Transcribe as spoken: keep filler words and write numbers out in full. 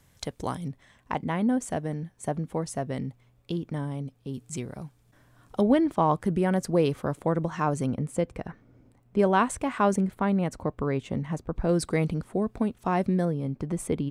tip line at nine oh seven, seven four seven, eight nine eight zero. A windfall could be on its way for affordable housing in Sitka. The Alaska Housing Finance Corporation has proposed granting four point five million dollars to the city